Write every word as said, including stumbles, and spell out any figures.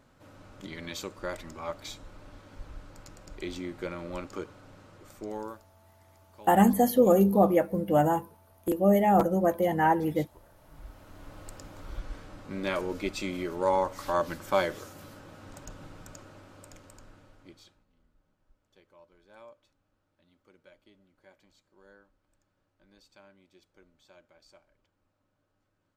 your initial crafting box is you're going to want to put four... Arantzazu ohiko abiapuntua da. Igoera ordu batean ahalbidetu. And that will get you your raw carbon fiber. You take all those out and you put it back in your crafting square, and this time you just put them side by side.